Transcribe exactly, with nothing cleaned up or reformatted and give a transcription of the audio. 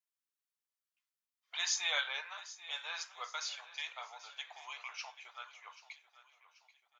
Blessé à l'aine, Ménez doit patienter avant de découvrir le championnat turc.